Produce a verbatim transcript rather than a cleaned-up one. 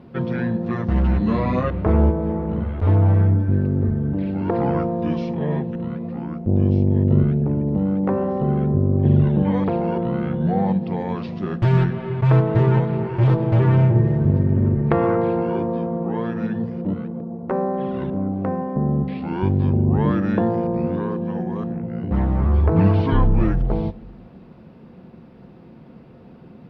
nineteen fifty-nine. Break this up, break this up. Montage technique. Set the writing. Set the writing. You gotta know it. Simply